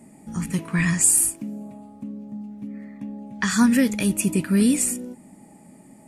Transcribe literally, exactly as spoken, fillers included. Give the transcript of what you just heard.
of the grass. one hundred eighty degrees